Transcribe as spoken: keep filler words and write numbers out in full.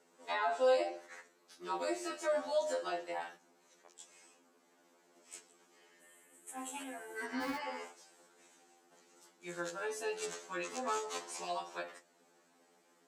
Ashley, nobody sits there and holds it like that. I can't remember. You heard what I said, you put it in your mouth, swallow quick.